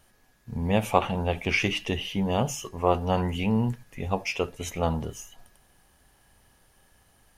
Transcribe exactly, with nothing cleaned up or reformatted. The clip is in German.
Mehrfach in der Geschichte Chinas war Nanjing die Hauptstadt des Landes.